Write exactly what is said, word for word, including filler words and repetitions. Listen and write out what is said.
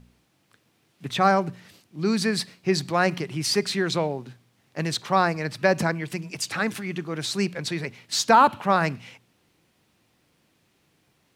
The child loses his blanket. He's six years old and is crying, and it's bedtime. You're thinking, it's time for you to go to sleep. And so you say, stop crying.